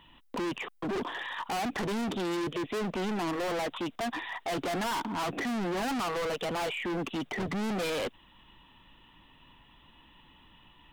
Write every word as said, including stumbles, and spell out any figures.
kuichubu taringi resendi na lola chita gana thunyo na lola gana shungi thugine